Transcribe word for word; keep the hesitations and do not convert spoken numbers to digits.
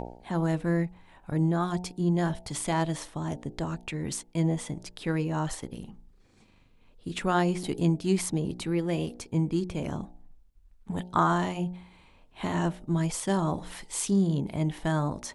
however, are not enough to satisfy the doctor's innocent curiosity. He tries to induce me to relate in detail what I have myself seen and felt